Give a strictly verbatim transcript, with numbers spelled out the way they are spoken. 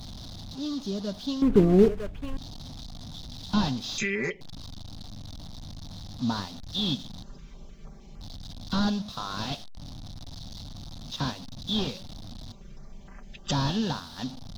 音节的拼读，按时，满意，安排，产业，展览。